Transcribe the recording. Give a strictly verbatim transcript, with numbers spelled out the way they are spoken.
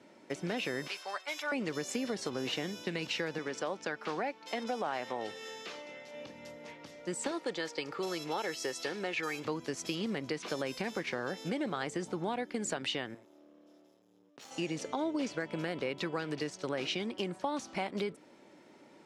is measured before entering the receiver solution to make sure the results are correct and reliable. The self-adjusting cooling water system measuring both the steam and distillate temperature minimizes the water consumption. It is always recommended to run the distillation in F O S patented